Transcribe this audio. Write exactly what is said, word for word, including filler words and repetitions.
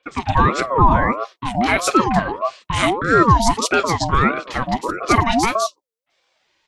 That's That makes sense?